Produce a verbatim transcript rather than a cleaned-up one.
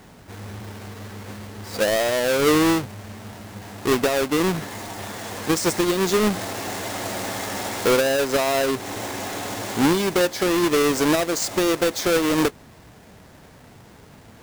So here we go again. This is the engine. It has a new battery. There's another spare battery in the